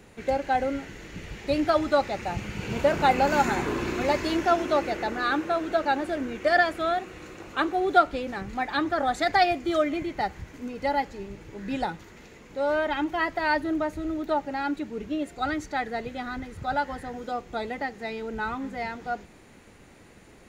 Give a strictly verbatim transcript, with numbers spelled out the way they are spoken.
Metre काडून तांकां उदक येता, मिटर काडलेलो आहा म्हणल्यार तांकां उदक येता, म्हण आमकां उदक हांगासर मिटर आसोन आमकां उदक येयना, म्हण आमकां रोशेता येद्दी व्हडली दितात मिटराची बिलां. तर आमकां आतां आजून पासून उदक ना. आमची भुरगीं इस्कॉलांक स्टार्ट जालेलीं आहा, इस्कॉलाक वचोंक उदक टॉयलेटाक जाय, न्हावंक जाय आमकां.